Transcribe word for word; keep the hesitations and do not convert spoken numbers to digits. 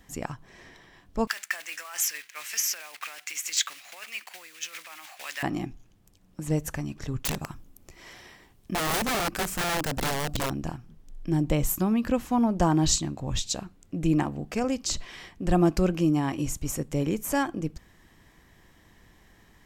Pokatkadi glasovi profesora u kroatističkom hodniku i užurbano hodanje. Zveckanje ključeva. Na levom mikrofonu Gabriela Bionda. Na desnom mikrofonu današnja gošća Dina Vukelić, dramaturginja i spisateljica. Dip-